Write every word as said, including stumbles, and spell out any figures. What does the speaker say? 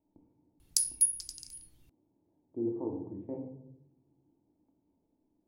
Телефон выключай.